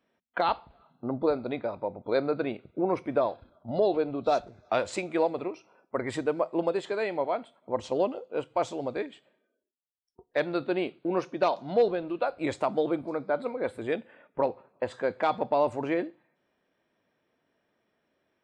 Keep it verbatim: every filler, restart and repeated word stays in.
cap, no en podem tenir cada poble, podem de tenir un hospital molt ben dotat a cinc quilòmetres, perquè si el mateix que dèiem abans, a Barcelona es passa el mateix. Hem de tenir un hospital molt ben dotat i estar molt ben connectats amb aquesta gent, però és que cap a Palafrugell